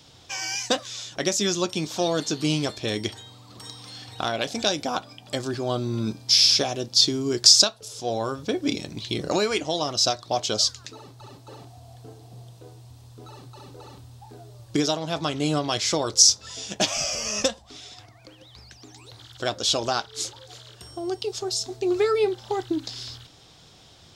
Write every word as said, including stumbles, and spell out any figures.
I guess he was looking forward to being a pig. Alright, I think I got everyone chatted to except for Vivian here. Oh, wait, wait, hold on a sec. Watch this. Because I don't have my name on my shorts. Forgot to show that. I'm looking for something very important.